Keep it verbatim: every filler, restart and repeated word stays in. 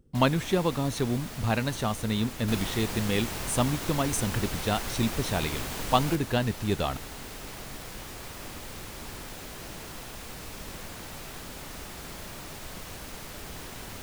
മനുഷ്യാവകാശവും ഭരണശാസനയും എന്ന വിഷയത്തിന്മേൽ സംയുക്തമായി സംഘടിപ്പിച്ച ശില്പശാലയിൽ പങ്കെടുക്കാനെത്തിയതാണ്